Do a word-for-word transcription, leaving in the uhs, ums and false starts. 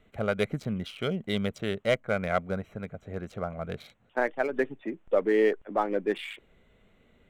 খেলা দেখেছেন নিশ্চয়ই। এই ম্যাচে এক রানে আফগানিস্তানের কাছে হেরেছে বাংলাদেশ। হ্যাঁ, খেলা দেখেছি। তবে বাংলাদেশ